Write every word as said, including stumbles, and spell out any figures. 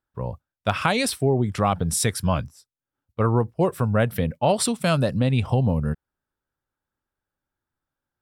the highest four-week drop in six months. But a report from Redfin also found that many homeowners